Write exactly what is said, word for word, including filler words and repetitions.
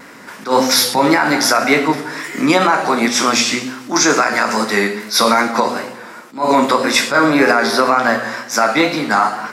Do wspomnianych zabiegów nie ma konieczności używania wody sorankowej. Mogą to być w pełni realizowane zabiegi na